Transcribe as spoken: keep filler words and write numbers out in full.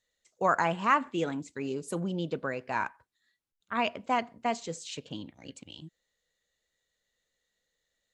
or I have feelings for you, so we need to break up. I, that, that's just chicanery to me.